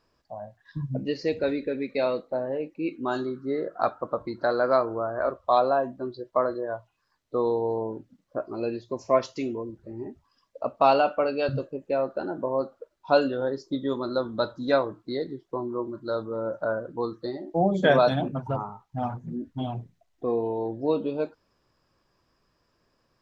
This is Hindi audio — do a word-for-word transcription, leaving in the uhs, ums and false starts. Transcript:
है। अब हम्म, जैसे कभी कभी क्या होता है कि मान लीजिए आपका पपीता लगा हुआ है और पाला एकदम से पड़ गया, तो मतलब जिसको फ्रॉस्टिंग बोलते हैं, अब पाला पड़ गया तो फिर क्या होता है ना, बहुत फल जो है इसकी जो मतलब बतिया होती है जिसको हम लोग मतलब अ, बोलते हैं फूल कहते शुरुआत हैं में, मतलब। हाँ, हाँ। हाँ। तो वो जो है